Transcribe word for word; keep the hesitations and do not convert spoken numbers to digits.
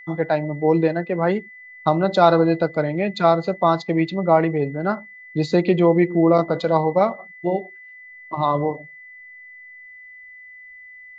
के टाइम में बोल देना कि भाई हम ना चार बजे तक करेंगे, चार से पाँच के बीच में गाड़ी भेज देना, जिससे कि जो भी कूड़ा कचरा होगा वो, हाँ वो